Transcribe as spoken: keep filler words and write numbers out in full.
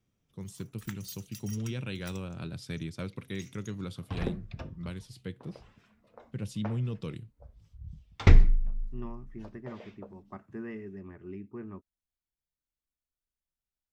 concepto filosófico muy arraigado a, a la serie, ¿sabes? Porque creo que filosofía hay en varios aspectos, pero así muy notorio. No, fíjate que no, que tipo, parte de, de Merlí, pues no.